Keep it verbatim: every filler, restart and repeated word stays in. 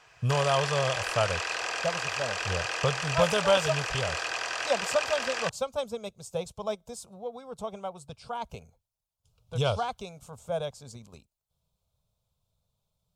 No, that was a, a FedEx. That was a FedEx. Yeah, but but uh, they're better than U P S. Yeah, but sometimes they look. Sometimes they make mistakes. But like this, what we were talking about was the tracking. The yes. tracking for FedEx is elite.